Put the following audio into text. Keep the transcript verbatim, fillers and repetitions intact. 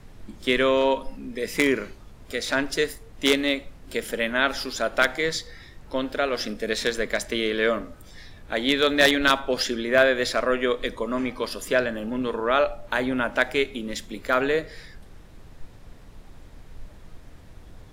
Y quiero decir que Sánchez tiene que frenar sus ataques contra los intereses de Castilla y León. Allí donde hay una posibilidad de desarrollo económico-social en el mundo rural, hay un ataque inexplicable